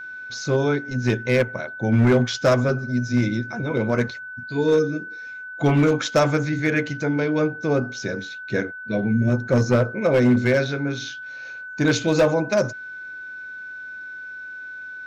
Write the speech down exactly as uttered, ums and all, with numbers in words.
pessoa e dizer, epá, como eu gostava de... E dizia, ah não, eu moro aqui o ano todo, como eu gostava de viver aqui também o ano todo, percebes? Quero, de algum modo, causar, não é inveja, mas ter as pessoas à vontade.